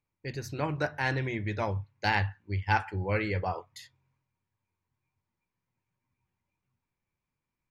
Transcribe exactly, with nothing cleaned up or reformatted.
It is not the enemy without that we have to worry about.